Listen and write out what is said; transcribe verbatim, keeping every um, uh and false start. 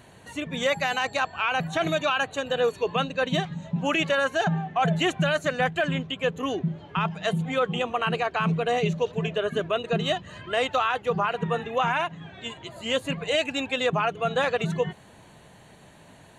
सिर्फ ये कहना है कि आप आरक्षण में जो आरक्षण दे रहे हैं उसको बंद करिए पूरी तरह से, और जिस तरह से लेटरल एंट्री के थ्रू आप एसपी और डीएम बनाने का काम कर रहे हैं इसको पूरी तरह से बंद करिए। नहीं तो आज जो भारत बंद हुआ है ये सिर्फ एक दिन के लिए भारत बंद है, अगर इसको